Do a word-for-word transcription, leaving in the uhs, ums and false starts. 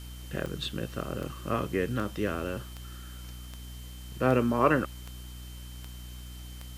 Pavin Smith auto. Oh, good, not the auto. About a modern